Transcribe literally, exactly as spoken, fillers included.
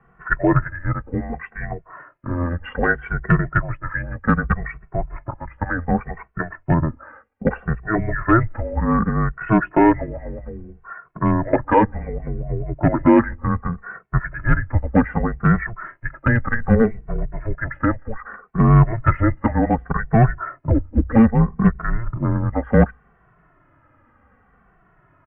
Claro que dizer com um destino uh, de excelência, quer em termos de vinho, quer em termos de todos os produtos também nós nós temos para oferecer. É um evento uh, que já está no, no, no, uh, marcado no, no, no calendário de, de, de Vidigueira e todo o Baixo Alentejo e que tem atraído ao longo dos últimos tempos uh, muita gente também ao nosso território, o que leva a que uh, não só